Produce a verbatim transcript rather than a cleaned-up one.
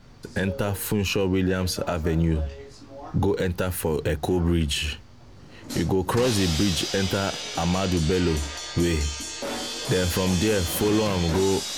Enter Funshaw Williams Avenue, go enter for Echo Bridge. You go cross the bridge, enter Ahmadu Bello Way. Then from there, follow and go